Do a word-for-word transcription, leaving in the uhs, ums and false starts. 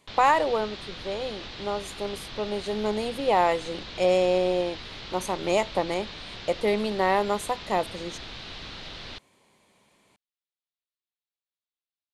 Para o ano que vem, nós estamos planejando não é nem viagem. É, nossa meta, né, é terminar a nossa casa, que a gente